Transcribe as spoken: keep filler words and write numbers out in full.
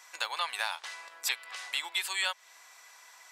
다고 나옵니다. 즉 미국이 소유한